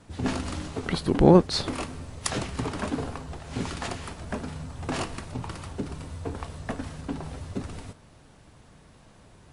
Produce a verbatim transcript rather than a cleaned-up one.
Pistol bullets.